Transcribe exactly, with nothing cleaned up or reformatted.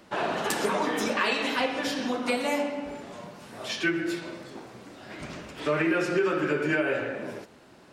Ja, und die einheimischen Modelle? Stimmt. Da erinnerst mir dann wieder dir ein.